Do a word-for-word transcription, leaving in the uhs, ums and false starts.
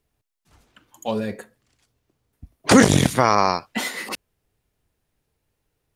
Olek. Kurwa!